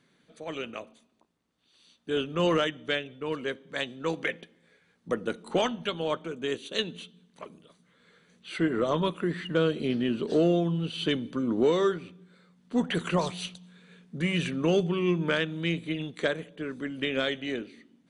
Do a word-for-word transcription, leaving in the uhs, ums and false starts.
fallen off. There is no right bank, no left bank, no bit. But the quantum water, the essence, falls off. Sri Ramakrishna, in his own simple words, put across these noble man-making, character-building ideas.